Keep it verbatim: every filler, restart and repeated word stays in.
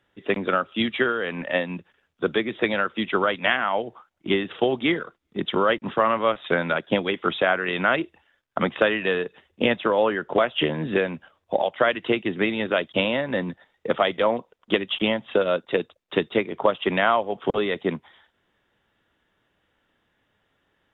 things in our future. And, and the biggest thing in our future right now is Full Gear. It's right in front of us, and I can't wait for Saturday night. I'm excited to answer all your questions, and I'll try to take as many as I can. And if I don't get a chance uh, to to take a question now, hopefully I can